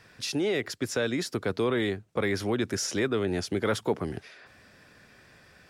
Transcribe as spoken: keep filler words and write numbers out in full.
Точнее, к специалисту, который производит исследования с микроскопами.